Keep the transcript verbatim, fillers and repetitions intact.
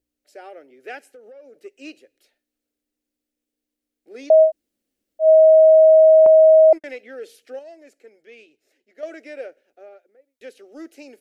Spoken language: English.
out on you. That's the road to Egypt. Leave. Minute, you're as strong as can be. You go to get a uh, maybe just a routine